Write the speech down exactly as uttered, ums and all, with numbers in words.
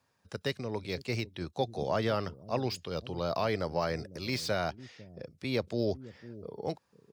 että teknologia kehittyy koko ajan, alustoja tulee aina vain lisää. Pia Puu, on,